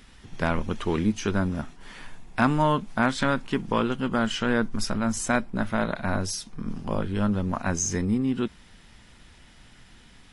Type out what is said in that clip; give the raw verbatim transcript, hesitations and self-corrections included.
در واقع تولید شدن. و اما عرض شود که بالغ بر شاید مثلا صد نفر از قاریان و مؤذنینی رو